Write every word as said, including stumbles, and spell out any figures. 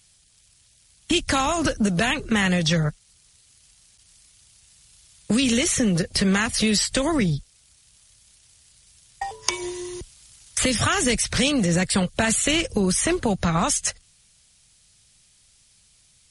He called the bank manager. We listened to Matthew's story. Ces phrases expriment des actions passées au simple past